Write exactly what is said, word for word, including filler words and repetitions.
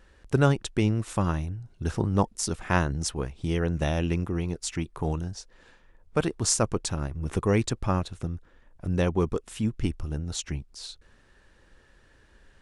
The night being fine, little knots of hands were here and there lingering at street corners, but it was supper time with the greater part of them, and there were but few people in the streets.